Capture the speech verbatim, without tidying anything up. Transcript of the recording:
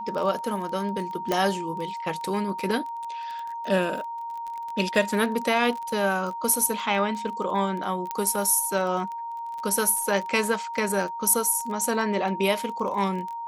بتبقى وقت رمضان بالدوبلاج وبالكرتون وكده. آه، الكرتونات بتاعت آه، قصص الحيوان في القرآن، أو قصص آه، قصص كذا في كذا، قصص مثلا الأنبياء في القرآن.